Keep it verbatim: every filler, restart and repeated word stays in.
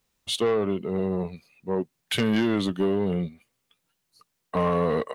started uh, about ten years ago, and uh,